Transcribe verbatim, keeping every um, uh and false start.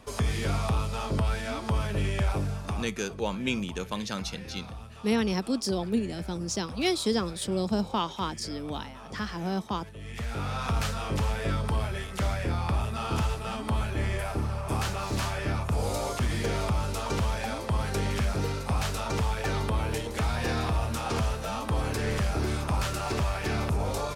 那个往命理的方向前进。没有，你还不止往命理的方向，因为学长除了会画画之外啊，他还会画。